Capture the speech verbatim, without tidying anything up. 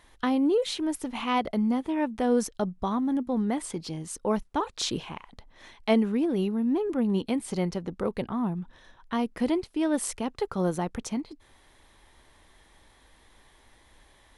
I knew she must have had another of those abominable messages, or thought she had, and really, remembering the incident of the broken arm, I couldn't feel as skeptical as I pretended.